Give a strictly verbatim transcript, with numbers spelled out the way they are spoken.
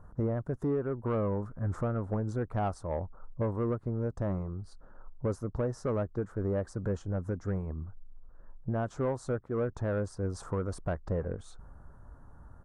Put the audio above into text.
The amphitheater grove in front of Windsor Castle, overlooking the Thames, was the place selected for the exhibition of the Dream. Natural circular terraces for the spectators.